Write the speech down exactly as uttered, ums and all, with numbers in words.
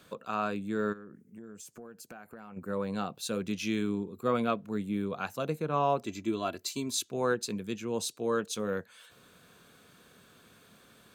uh, your your sports background growing up. So did you, growing up, were you athletic at all? Did you do a lot of team sports, individual sports, or